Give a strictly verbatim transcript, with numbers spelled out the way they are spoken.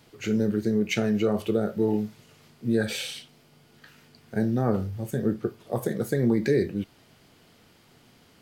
and everything would change after that. Well, yes and no. I think we. I think the thing we did was